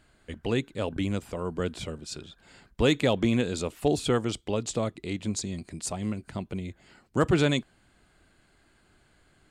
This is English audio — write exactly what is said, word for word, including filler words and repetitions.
Blake Albina Thoroughbred Services. Blake Albina is a full-service bloodstock agency and consignment company representing